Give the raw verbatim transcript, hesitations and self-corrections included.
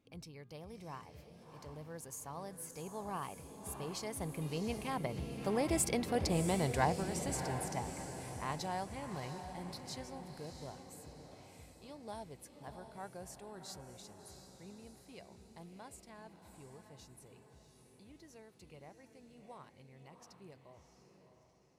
Into your daily drive. It delivers a solid, stable ride, spacious and convenient cabin, the latest infotainment and driver assistance tech, agile handling, and chiseled good looks. You'll love its clever cargo storage solutions, premium feel, and must-have fuel efficiency. You deserve to get everything you want in your next vehicle.